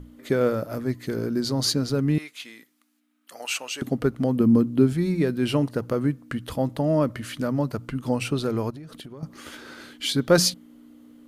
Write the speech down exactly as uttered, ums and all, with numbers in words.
euh, avec euh, les anciens amis qui ont changé complètement de mode de vie. Il y a des gens que tu n'as pas vus depuis trente ans et puis finalement, tu n'as plus grand-chose à leur dire, tu vois. Je ne sais pas si